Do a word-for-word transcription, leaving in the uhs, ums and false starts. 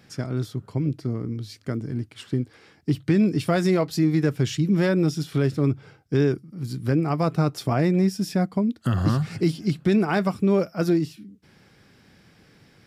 was ja alles so kommt, muss ich ganz ehrlich gestehen. Ich bin, ich weiß nicht, ob sie wieder verschieben werden. Das ist vielleicht auch, äh, wenn Avatar zwei nächstes Jahr kommt. Aha. Ich, ich, ich bin einfach nur, also ich